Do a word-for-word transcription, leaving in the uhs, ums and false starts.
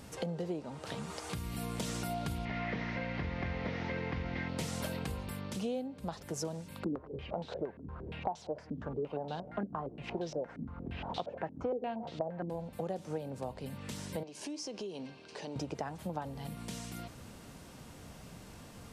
in Bewegung bringt. Gehen macht gesund, glücklich und klug. Das wussten schon die Römer und alten Philosophen. Ob Spaziergang, Wanderung oder Brainwalking. Wenn die Füße gehen, können die Gedanken wandern.